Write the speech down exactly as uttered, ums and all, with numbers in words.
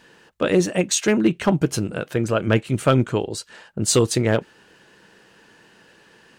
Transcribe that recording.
but is extremely competent at things like making phone calls and sorting out